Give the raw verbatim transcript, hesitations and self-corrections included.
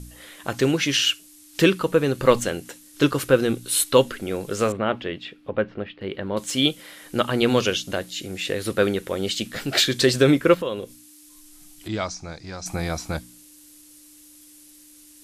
a ty musisz tylko pewien procent, tylko w pewnym stopniu zaznaczyć obecność tej emocji, no a nie możesz dać im się zupełnie ponieść i krzyczeć do mikrofonu. Jasne, jasne, jasne.